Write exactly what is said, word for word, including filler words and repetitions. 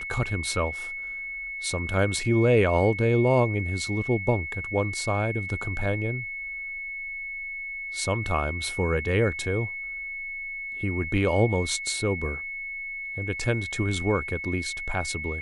cut himself. Sometimes he lay all day long in his little bunk at one side of the companion. Sometimes, for a day or two, he would be almost sober, and attend to his work at least passably.